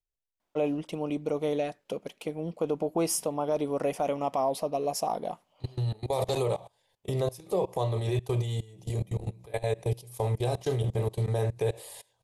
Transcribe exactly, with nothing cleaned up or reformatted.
Qual è l'ultimo libro che hai letto? Perché comunque dopo questo magari vorrei fare una pausa dalla saga. Mm, guarda, allora, innanzitutto quando mi hai detto di, di un, di un prete che fa un viaggio mi è venuto in mente